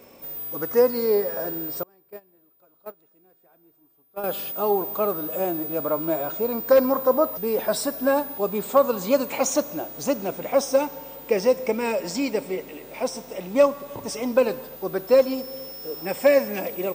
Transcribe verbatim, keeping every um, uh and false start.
وبالتالي سواء كان القرض الائتماني في عام ألفين وستة عشر أو القرض الآن اللي برمناه أخيرا كان مرتبط بحصتنا، وبفضل زيادة حصتنا زدنا في الحصة كزاد كما زيد في حصة ال مئة وتسعين بلد، وبالتالي نفاذنا إلى